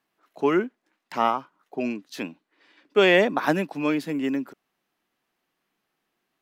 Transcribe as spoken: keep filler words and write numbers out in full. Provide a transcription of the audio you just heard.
골다공증, 뼈에 많은 구멍이 생기는 그